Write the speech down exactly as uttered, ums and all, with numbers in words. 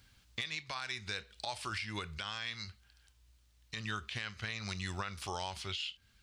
Anybody that offers you a dime in your campaign when you run for office,